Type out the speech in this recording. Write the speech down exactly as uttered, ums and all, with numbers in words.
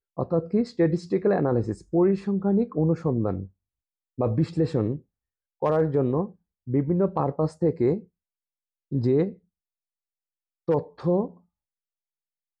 অর্থাৎ কি statistical analysis, পরিসংখ্যানিক অনুসন্ধান বা বিশ্লেষণ করার জন্য বিভিন্ন পারপাস থেকে যে তথ্য